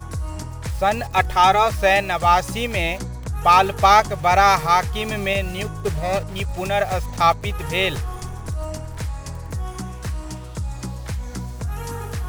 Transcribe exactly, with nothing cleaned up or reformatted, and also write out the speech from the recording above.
सन अठारह सए नबासीमे पाल्पाक बड़ा हाकिममे नियुक्त भऽ ई पुनर्स्थापित भेल।